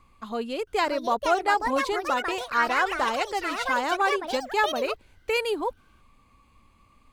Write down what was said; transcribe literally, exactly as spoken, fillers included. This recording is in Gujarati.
હોઈએ ત્યારે બપોરના ભોજન માટે આરામદાયક અને છાયાવાળી જગ્યા મળે તેની હું